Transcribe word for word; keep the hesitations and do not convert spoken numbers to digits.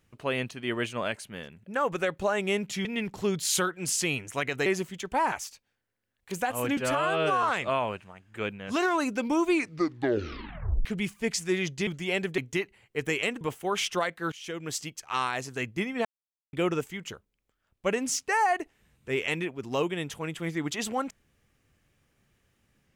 play into the original X-Men. No, but they're playing into didn't include certain scenes, like Days of Future Past. Because that's oh, the new timeline. Oh, my goodness. Literally, the movie the, the, could be fixed if they just did the end of the did if they ended before Stryker showed Mystique's eyes, if they didn't even have to go to the future. But instead, they ended with Logan in twenty twenty-three, which is one